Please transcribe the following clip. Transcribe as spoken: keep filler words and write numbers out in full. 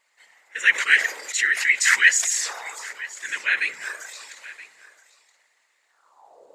is I put two or three twists in the webbing.